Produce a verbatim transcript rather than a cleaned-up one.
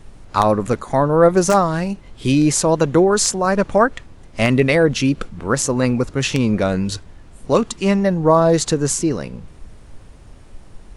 Out of the corner of his eye, he saw the doors slide apart, and an air jeep bristling with machine guns float in and rise to the ceiling.